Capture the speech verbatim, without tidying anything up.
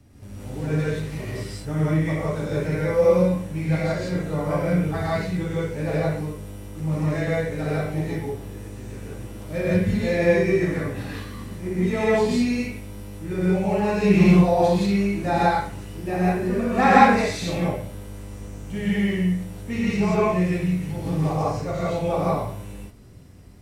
Et puis, il y a aussi, le, on a dit aussi la, la, la version du paysan des élites pour le